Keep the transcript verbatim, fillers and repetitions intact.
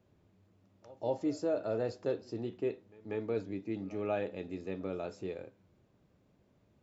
officer arrested syndicate members between July and December last year